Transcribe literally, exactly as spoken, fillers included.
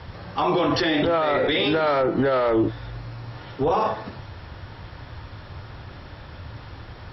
I'm going to change no, baby. No, no. What?